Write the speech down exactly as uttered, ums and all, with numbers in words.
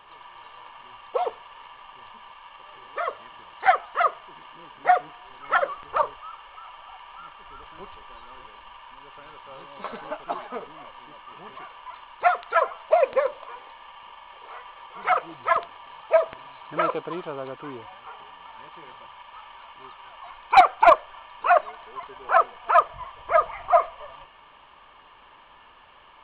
Nemojte pričati da ga tu je.